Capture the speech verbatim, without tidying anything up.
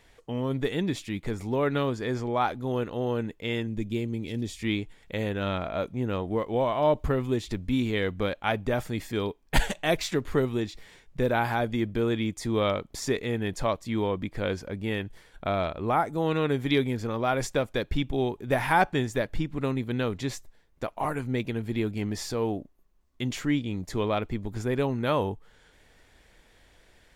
on the industry, because Lord knows there's a lot going on in the gaming industry, and uh you know we're, we're all privileged to be here, but I definitely feel extra privileged that I have the ability to uh sit in and talk to you all, because again, uh, a lot going on in video games and a lot of stuff that people that happens that people don't even know. Just the art of making a video game is so intriguing to a lot of people because they don't know